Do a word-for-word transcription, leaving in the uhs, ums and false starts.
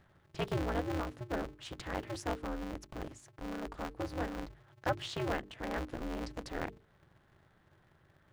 Taking one of them off the rope, she tied herself on in its place, and when the clock was wound, up she went triumphantly into the turret.